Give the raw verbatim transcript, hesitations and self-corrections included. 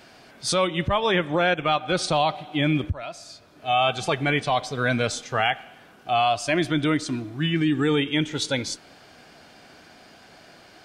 So you probably have read about this talk in the press, uh, just like many talks that are in this track. Uh, Sammy's been doing some really, really interesting stuff.